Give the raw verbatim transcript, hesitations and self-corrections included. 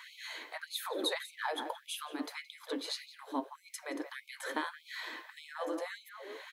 En dat is voor ons echt in huis een commissie van met twee dochtertjes en je nogal moeite met het naar bed gaan. En je had het heel veel